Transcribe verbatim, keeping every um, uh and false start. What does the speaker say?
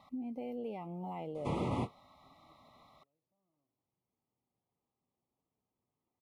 ไม่ได้เลี้ยงอะไรเลย